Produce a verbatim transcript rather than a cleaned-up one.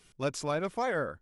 Let's light a fire.